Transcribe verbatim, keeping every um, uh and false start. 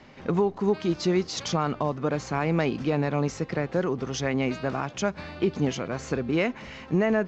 Vuk Vukićević, član odbora sajma i generalni sekretar Udruženja izdavača i knjižara Srbije, Nenad